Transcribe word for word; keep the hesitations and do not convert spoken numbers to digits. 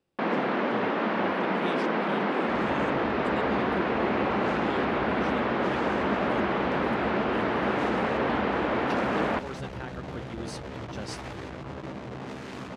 Or an attacker could use just